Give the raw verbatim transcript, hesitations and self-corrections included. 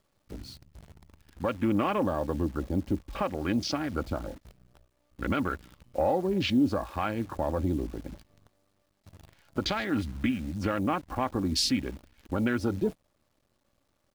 But do not allow the lubricant to puddle inside the tire. Remember, always use a high-quality lubricant. The tire's beads are not properly seated when there's a difference